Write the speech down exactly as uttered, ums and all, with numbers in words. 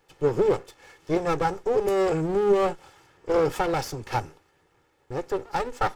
berührt, den er dann ohne Mühe äh, verlassen kann. Einfach